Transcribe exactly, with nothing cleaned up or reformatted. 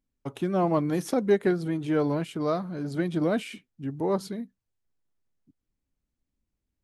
Aqui não, mano. Nem sabia que eles vendiam lanche lá. Eles vendem lanche? De boa, assim?